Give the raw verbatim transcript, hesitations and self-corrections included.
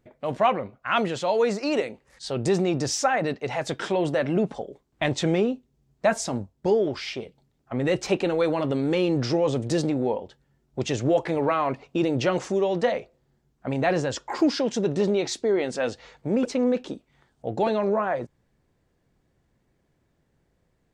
No problem, I'm just always eating. So Disney decided it had to close that loophole. And to me, that's some bullshit. I mean, they're taking away one of the main draws of Disney World, which is walking around eating junk food all day. I mean, that is as crucial to the Disney experience as meeting Mickey or going on rides.